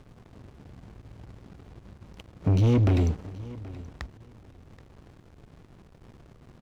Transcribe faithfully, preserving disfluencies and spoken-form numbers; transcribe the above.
гибли